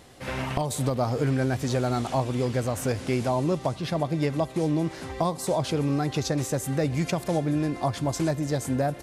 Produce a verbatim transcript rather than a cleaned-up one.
Ağsuda da ölümlə nəticələnən ağır yol qəzası qeydə alınıb. Bakı-Şamaxı Yevlax yolunun Ağsu aşırımından keçən hissəsində yük avtomobilinin aşması nəticəsində